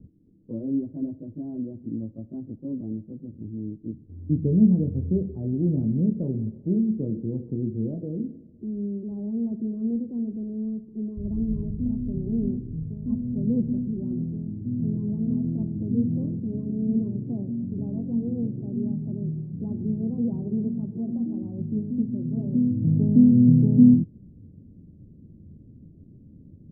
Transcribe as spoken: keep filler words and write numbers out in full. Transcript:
por él viajar hasta allá, los pasajes, todo para nosotros es muy difícil. ¿Y tenés, María José, alguna meta o un punto al que vos querés llegar hoy? Y la verdad, en Latinoamérica no tenemos una gran maestra femenina, absoluta, digamos. Una gran maestra absoluta, no hay ninguna mujer. Y la verdad que a mí me gustaría ser la primera y abrir esa puerta para decir si se puede.